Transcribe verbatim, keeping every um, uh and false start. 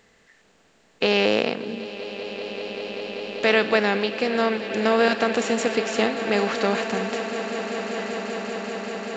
Eh, pero bueno, a mí que no, no veo tanta ciencia ficción, me gustó bastante.